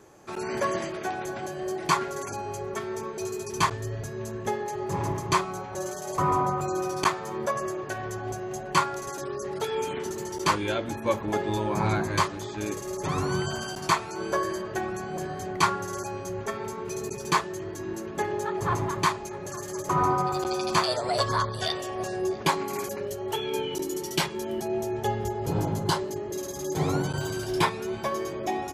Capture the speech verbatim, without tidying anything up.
Oh yeah, I be fucking with the little hi-hats and shit.